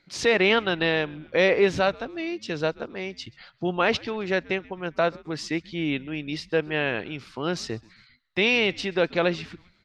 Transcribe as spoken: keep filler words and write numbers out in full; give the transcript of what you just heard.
serena, né? É, exatamente, exatamente. Por mais que eu já tenha comentado com você que no início da minha infância tenha tido aquelas dificuldades